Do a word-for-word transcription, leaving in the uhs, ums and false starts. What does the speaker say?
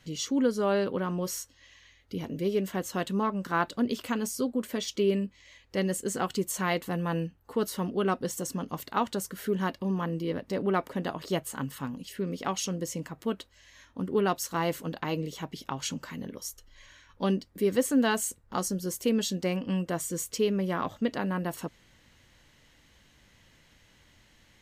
die Schule soll oder muss. Die hatten wir jedenfalls heute Morgen gerade. Und ich kann es so gut verstehen, denn es ist auch die Zeit, wenn man kurz vorm Urlaub ist, dass man oft auch das Gefühl hat, oh Mann, die, der Urlaub könnte auch jetzt anfangen. Ich fühle mich auch schon ein bisschen kaputt und urlaubsreif und eigentlich habe ich auch schon keine Lust. Und wir wissen das aus dem systemischen Denken, dass Systeme ja auch miteinander verbunden